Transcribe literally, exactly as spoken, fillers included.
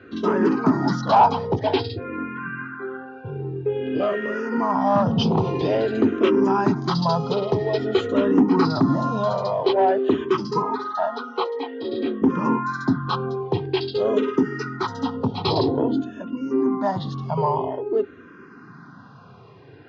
Lover in my heart, true daddy for life. If my girl wasn't study, would I make her a wife? We both have it. Both. Both. My bro stabbed me in the back, she stabbed my heart with it.